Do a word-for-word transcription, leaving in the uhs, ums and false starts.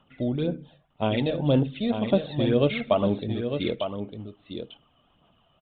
Spule eine um ein Vielfaches höhere Spannung induziert.